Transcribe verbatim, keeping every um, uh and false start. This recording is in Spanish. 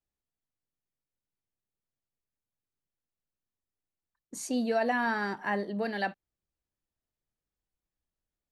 Sí, yo a la, al, bueno, la